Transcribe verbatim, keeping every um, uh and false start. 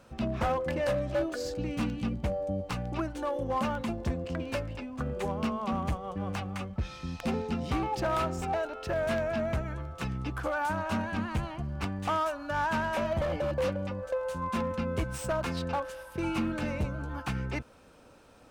How can you sleep with no one to keep you warm? You toss and a turn, you cry all night. It's such a feeling.